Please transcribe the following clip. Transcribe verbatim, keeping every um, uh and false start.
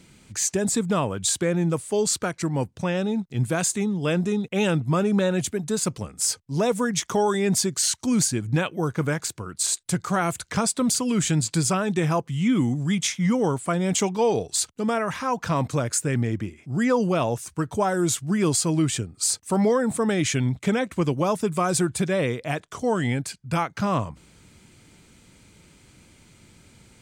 Extensive knowledge spanning the full spectrum of planning, investing, lending, and money management disciplines. Leverage Corient's exclusive network of experts to craft custom solutions designed to help you reach your financial goals, no matter how complex they may be. Real wealth requires real solutions. For more information, connect with a wealth advisor today at corient dot com.